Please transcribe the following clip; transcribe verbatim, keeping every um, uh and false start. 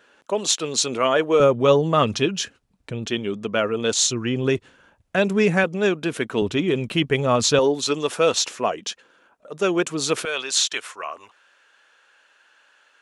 Constance and I were well mounted, continued the Baroness serenely, and we had no difficulty in keeping ourselves in the first flight, though it was a fairly stiff run.